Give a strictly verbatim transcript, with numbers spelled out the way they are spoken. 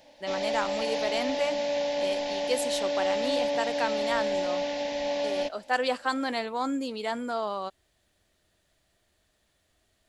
de manera muy diferente, eh, y qué sé yo, para mí estar caminando eh, o estar viajando en el bondi mirando